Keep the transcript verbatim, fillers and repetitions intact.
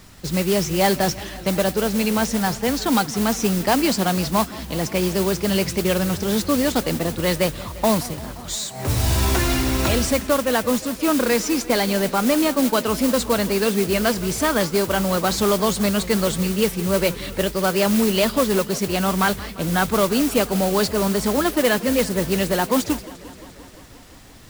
Medias y altas, temperaturas mínimas en ascenso, máximas sin cambios. Ahora mismo en las calles de Huesca, en el exterior de nuestros estudios, la temperatura es de once grados. El sector de la construcción resiste al año de pandemia con cuatrocientas cuarenta y dos viviendas visadas de obra nueva, solo dos menos que en dos mil diecinueve, pero todavía muy lejos de lo que sería normal en una provincia como Huesca, donde según la Federación de Asociaciones de la Construcción